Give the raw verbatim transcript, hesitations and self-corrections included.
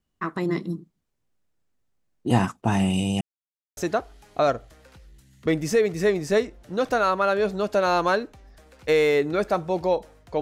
อยากไปไหนอยากไป Z. A ver, veintiséis, veintiséis, veintiséis. No está nada mal, amigos, no está nada mal. Eh, no es tampoco